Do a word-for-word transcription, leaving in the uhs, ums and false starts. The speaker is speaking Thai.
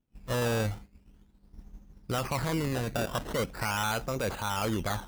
เออแล้วเขาให้มึงยังไปอัปโหลดคลาสตั้งแต่เช้าอยู่ปะ